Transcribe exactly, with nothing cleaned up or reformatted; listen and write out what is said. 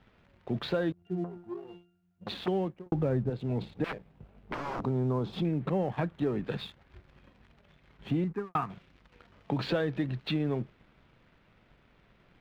国際協力を一層強化いたしまして、我が国の真価を発揮をいたし、ひいては国際的地位の